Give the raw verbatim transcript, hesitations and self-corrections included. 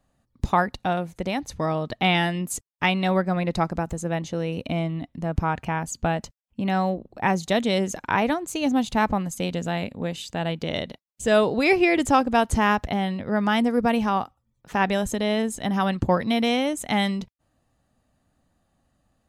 part of the dance world. And I know we're going to talk about this eventually in the podcast, but you know, as judges, I don't see as much tap on the stage as I wish that I did. So we're here to talk about tap and remind everybody how fabulous it is and how important it is. And